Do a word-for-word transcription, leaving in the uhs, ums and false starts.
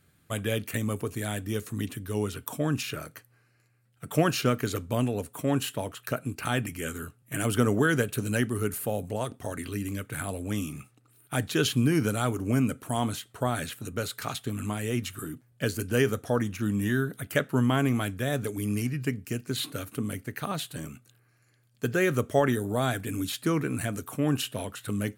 my dad came up with the idea for me to go as a corn shuck. A corn shuck is a bundle of corn stalks cut and tied together, and I was going to wear that to the neighborhood fall block party leading up to Halloween. I just knew that I would win the promised prize for the best costume in my age group. As the day of the party drew near, I kept reminding my dad that we needed to get the stuff to make the costume. The day of the party arrived, and we still didn't have the corn stalks to make